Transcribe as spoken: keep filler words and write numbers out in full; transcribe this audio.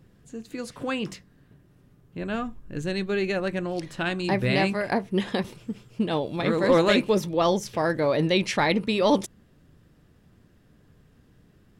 It's, it feels quaint. You know? Has anybody got like an old-timey I've bank? Never, I've never, no, my or, first or bank like, was Wells Fargo, and they try to be old